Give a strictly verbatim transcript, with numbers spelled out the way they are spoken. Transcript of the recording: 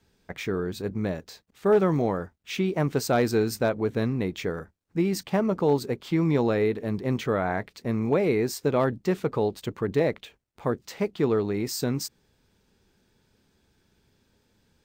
manufacturers admit. Furthermore, she emphasizes that within nature, these chemicals accumulate and interact in ways that are difficult to predict, particularly since